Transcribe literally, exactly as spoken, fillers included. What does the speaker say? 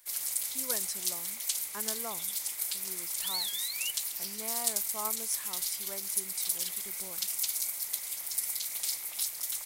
He went along and along till he was tired, and near a farmer's house he went into wanted a boy.